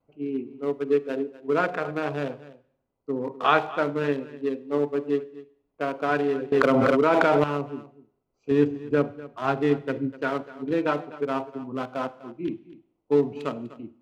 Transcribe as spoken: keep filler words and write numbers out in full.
कि नौ बजे करीब पूरा करना है, तो आज का मैं ये नौ बजे का कार्य क्रम पूरा कर रहा हूँ। फिर जब आगे कभी चांस मिलेगा तो फिर आपसे मुलाकात होगी। ओम शांति।